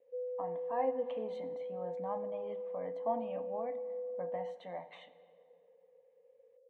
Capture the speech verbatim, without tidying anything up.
On five occasions, he was nominated for a Tony Award for Best Direction.